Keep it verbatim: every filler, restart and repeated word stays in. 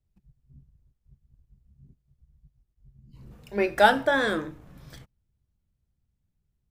Me encantan.